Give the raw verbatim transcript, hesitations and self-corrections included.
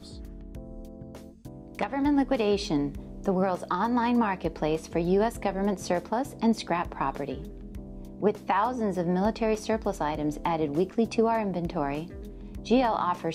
themselves. Government Liquidation, the world's online marketplace for U S government surplus and scrap property. With thousands of military surplus items added weekly to our inventory, G L offers